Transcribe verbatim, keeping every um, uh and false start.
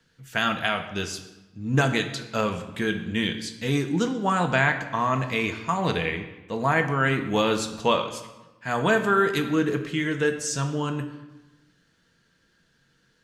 found out this nugget of good news. A little while back on a holiday, the library was closed. However, it would appear that someone